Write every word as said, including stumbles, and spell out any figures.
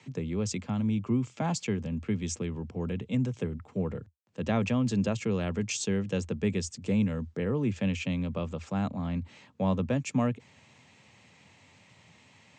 The U S economy grew faster than previously reported in the third quarter. The Dow Jones Industrial Average served as the biggest gainer, barely finishing above the flat line, while the benchmark